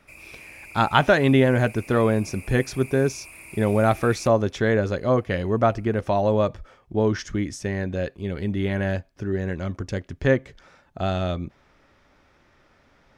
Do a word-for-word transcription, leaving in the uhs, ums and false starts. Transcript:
Uh, I thought Indiana had to throw in some picks with this. You know, when I first saw the trade, I was like, oh, okay, we're about to get a follow-up Woj tweet saying that, you know, Indiana threw in an unprotected pick. Um,